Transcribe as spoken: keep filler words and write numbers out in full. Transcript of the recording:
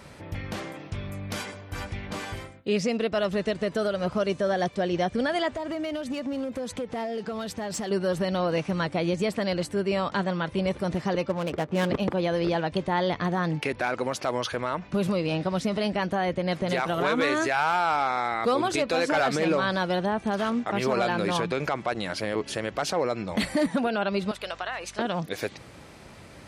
Y siempre para ofrecerte todo lo mejor y toda la actualidad. Una de la tarde, menos diez minutos. ¿Qué tal? ¿Cómo estás? Saludos de nuevo de Gemma Calles. Ya está en el estudio Adán Martínez, concejal de comunicación en Collado Villalba. ¿Qué tal, Adán? ¿Qué tal? ¿Cómo estamos, Gemma? Pues muy bien. Como siempre, encantada de tenerte en ya el programa. Ya jueves, ya ¿Cómo se pasa de caramelo. La semana, verdad, Adán? A mí volando, volando, y sobre todo en campaña. Se me, se me pasa volando. Bueno, ahora mismo es que no paráis, claro. Efectivamente.